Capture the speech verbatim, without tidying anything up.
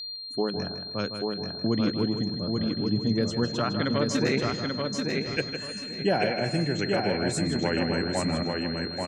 for that. But for that. What do you what do you think? What do you what do you think that's worth talking about today? Talking about today. Yeah, I think there's a couple of reasons why you might want to why you might want.